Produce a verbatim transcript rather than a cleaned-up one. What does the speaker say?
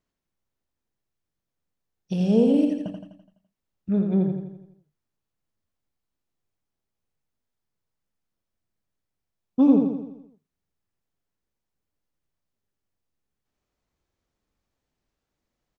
ええ、うんうん。うん。